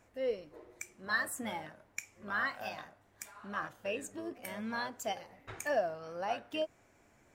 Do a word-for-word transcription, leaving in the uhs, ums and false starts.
Food, my snack, my app, my Facebook and my tab. Oh, like it?